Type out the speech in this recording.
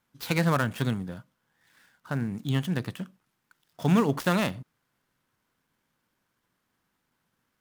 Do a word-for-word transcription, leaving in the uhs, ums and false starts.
책에서 말하는 최근입니다. 한 이 년쯤 됐겠죠? 건물 옥상에